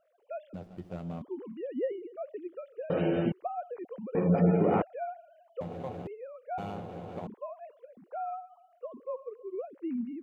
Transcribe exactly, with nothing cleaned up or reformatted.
dan bisa mampu pemerintah itu ada contoh contoh S M K, contoh perguruan tinggi